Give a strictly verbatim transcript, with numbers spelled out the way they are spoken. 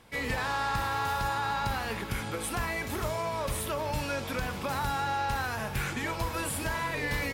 Як без неї просто не треба.